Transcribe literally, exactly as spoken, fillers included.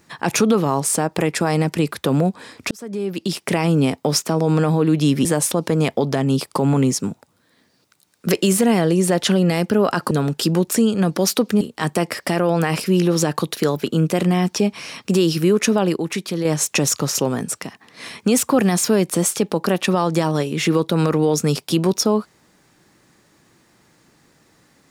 A čudoval sa, prečo aj napriek tomu, čo sa deje v ich krajine, ostalo mnoho ľudí zaslepene oddaných komunizmu. V Izraeli začali najprv ako kibuci, no postupne a tak Karol na chvíľu zakotvil v internáte, kde ich vyučovali učitelia z Československa. Neskôr na svojej ceste pokračoval ďalej životom v rôznych kibucoch,